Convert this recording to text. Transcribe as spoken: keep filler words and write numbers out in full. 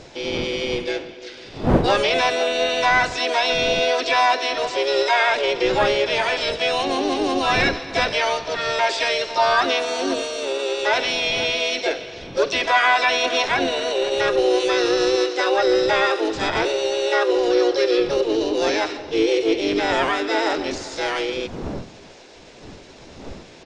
ومن الناس من يجادل في الله بغير علم ويتبع كل شيطان مريد كتب عليه أنه من تولاه فأنه يضله ويهديه إلى عذاب السعير.